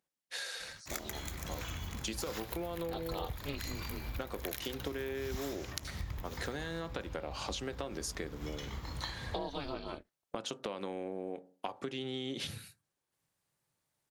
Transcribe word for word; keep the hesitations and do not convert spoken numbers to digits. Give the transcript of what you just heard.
実は僕もあのなんか、うんうんうん、なんかこう筋トレをあの去年あたりから始めたんですけれども、あ、はいはいはい、まあ、ちょっとあのアプリに